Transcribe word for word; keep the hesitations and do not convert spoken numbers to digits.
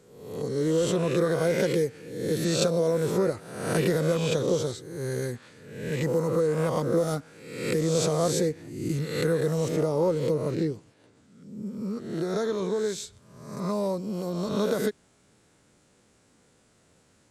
Eso no quiero que parezca que estoy echando balones fuera. Hay que cambiar muchas cosas. Eh, el equipo no puede venir a Pamplona queriendo salvarse y creo que no hemos tirado gol en todo el partido. De verdad que los goles no, no, no te afectan.